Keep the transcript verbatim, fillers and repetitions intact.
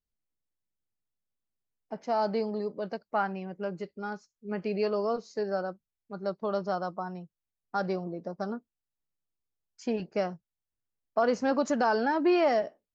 अच्छा, आधी उंगली ऊपर तक पानी, मतलब जितना मटेरियल होगा उससे ज्यादा, मतलब थोड़ा ज्यादा पानी, आधी उंगली तक, है ना? ठीक है। और इसमें कुछ डालना भी है?